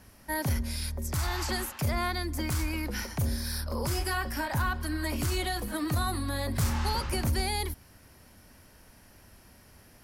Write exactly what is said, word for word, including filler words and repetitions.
Tension's getting deep. We got caught up in the heat of the moment. We'll give in.